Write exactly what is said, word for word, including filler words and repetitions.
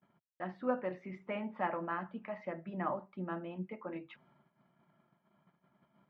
La sua persistenza aromatica si abbina ottimamente con il cioccolato.